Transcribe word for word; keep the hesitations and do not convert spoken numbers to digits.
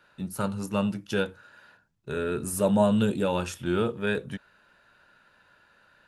İnsan hızlandıkça e, zamanı yavaşlıyor ve